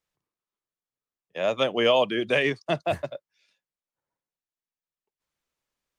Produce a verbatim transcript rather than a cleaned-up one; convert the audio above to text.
Yeah, I think we all do, Dave.